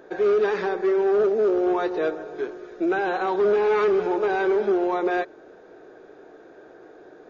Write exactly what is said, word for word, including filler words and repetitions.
أبي لهب وتب ما أغنى عنه ماله وما